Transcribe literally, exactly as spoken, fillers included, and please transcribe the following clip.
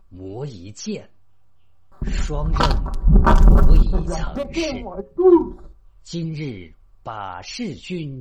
磨一剑，双刃磨一藏事。今日把弑君